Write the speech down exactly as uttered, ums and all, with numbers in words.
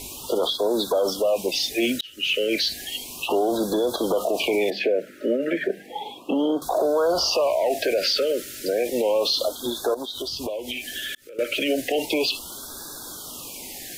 alterações baseadas em discussões que houve dentro da conferência pública, e com essa alteração, né, nós acreditamos que a cidade ela cria um contexto